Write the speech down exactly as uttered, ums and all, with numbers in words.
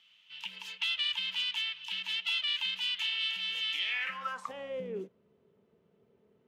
Yo quiero decir